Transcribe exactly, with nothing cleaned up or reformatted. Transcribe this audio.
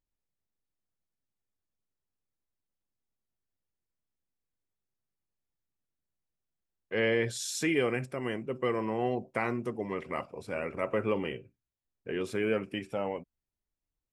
Eh, sí, honestamente, pero no tanto como el rap. O sea, el rap es lo mío. Eh, Yo soy de artista